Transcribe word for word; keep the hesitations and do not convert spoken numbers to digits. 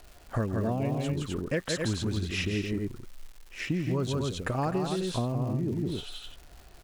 Her lines were exquisitely shaped. She was a goddess on wheels.